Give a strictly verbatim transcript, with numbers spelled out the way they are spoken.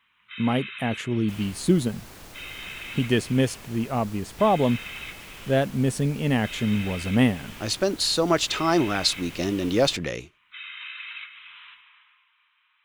might actually be Susan. He dismissed the obvious problem that missing in action was a man. I spent so much time last weekend and yesterday